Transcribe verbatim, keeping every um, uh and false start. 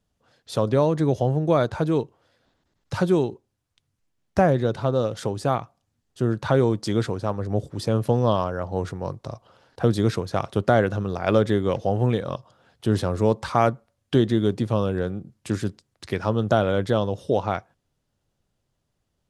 小雕这个黄风怪，他就他就带着他的手下，就是他有几个手下嘛，什么虎先锋啊，然后什么的，他有几个手下就带着他们来了这个黄风岭，就是想说他对这个地方的人，就是给他们带来了这样的祸害。